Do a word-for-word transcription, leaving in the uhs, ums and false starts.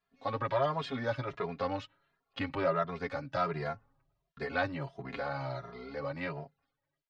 Cuando preparábamos el viaje nos preguntamos quién puede hablarnos de Cantabria, del año jubilar lebaniego,